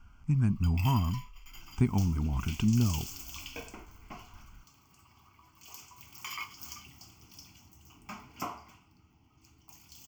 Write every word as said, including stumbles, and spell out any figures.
They meant no harm. They only wanted to know.